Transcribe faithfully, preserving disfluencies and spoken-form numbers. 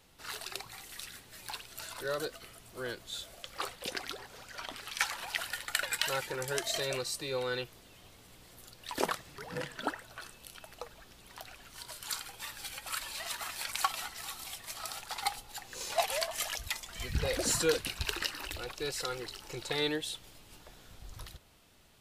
Scrub it, rinse. Not going to hurt stainless steel any. Get that soot like this on your containers.